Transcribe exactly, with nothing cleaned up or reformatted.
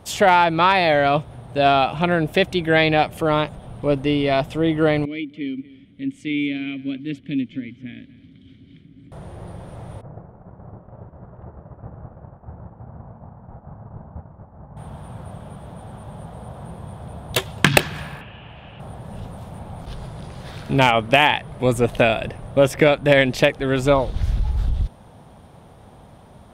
Let's try my arrow, the one hundred fifty grain up front with the uh, three grain weight tube, and see uh, what this penetrates at. Now that was a thud. Let's go up there and check the results.